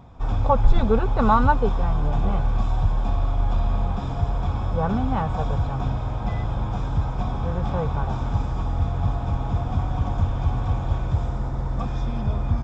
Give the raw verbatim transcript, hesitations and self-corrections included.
こっちぐるって回んなきゃいけないんだよね。やめなよ、さとちゃん。うるさいから。